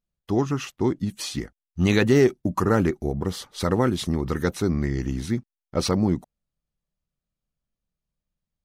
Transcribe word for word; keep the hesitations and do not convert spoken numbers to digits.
То же, что и все. Негодяи украли образ, сорвали с него драгоценные ризы, а саму икону